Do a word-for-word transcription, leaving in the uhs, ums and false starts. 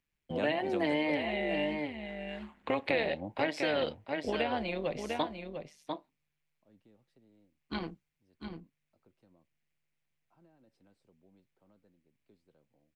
오래 이 년? 이 정도 됐거든. 했네. 그렇게 어, 헬스 그렇게 헬스 오래 한 이유가 오래 있어? 한 이유가 있어? 어, 이게 확실히 응, 이제 좀 응. 아, 그렇게 막 한 해 한 해 지날수록 몸이 변화되는 게 느껴지더라고.